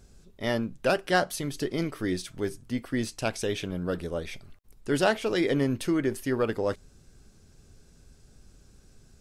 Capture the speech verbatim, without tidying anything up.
And that gap seems to increase with decreased taxation and regulation. There's actually an intuitive theoretical